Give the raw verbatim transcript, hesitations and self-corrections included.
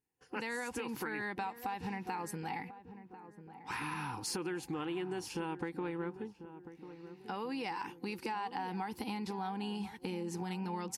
They're hoping pretty... for about five hundred thousand there. Wow. So there's money in this uh, breakaway roping? Oh, yeah. We've got uh, Martha Angeloni is winning the World